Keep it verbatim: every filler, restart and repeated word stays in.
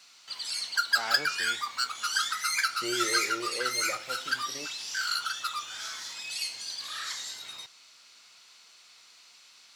Ah, eso sí. Sí, en el Assassin's Creed.